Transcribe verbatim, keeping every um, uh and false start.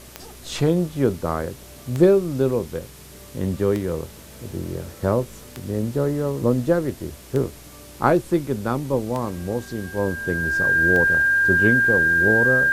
change your diet very little bit. Enjoy your the, uh, health, and enjoy your longevity too. I think number one most important thing is uh, water. To drink uh, water